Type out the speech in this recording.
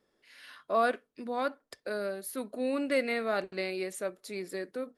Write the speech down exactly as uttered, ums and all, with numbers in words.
और बहुत अ, सुकून देने वाले हैं ये सब चीजें। तो